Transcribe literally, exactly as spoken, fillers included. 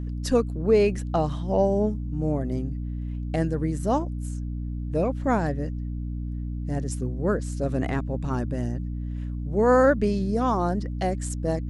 took Wiggs a whole morning, and the results, though private, that is the worst of an apple pie bed, were beyond expectation.